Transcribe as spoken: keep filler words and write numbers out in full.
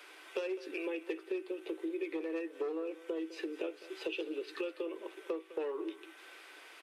Bytes in my textator to quickly generate boilerplate syntax such as the skeleton of a for loop.